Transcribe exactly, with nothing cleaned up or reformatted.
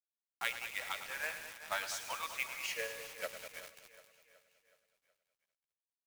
Einige andere als monotypische Körperwerte.